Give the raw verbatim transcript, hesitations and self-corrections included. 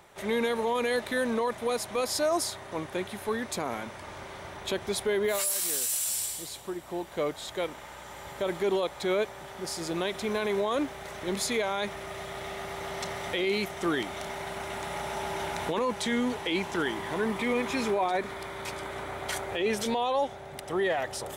Good afternoon, everyone. Eric here in Northwest Bus Sales. I want to thank you for your time. Check this baby out right here. This is a pretty cool coach. It's got got a good look to it. This is a nineteen ninety-one M C I A three. one oh two A three. one hundred two inches wide. A is the model, three axle.